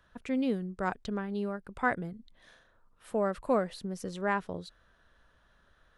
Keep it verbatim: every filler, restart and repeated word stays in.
afternoon brought to my New York apartment, for of course Missus Raffles